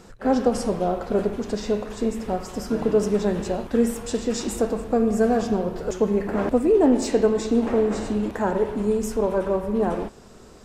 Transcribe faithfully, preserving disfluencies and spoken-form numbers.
Każda osoba, która dopuszcza się okrucieństwa w stosunku do zwierzęcia, który jest przecież istotą w pełni zależną od człowieka, powinna mieć świadomość nieuchronności kary i jej surowego wymiaru.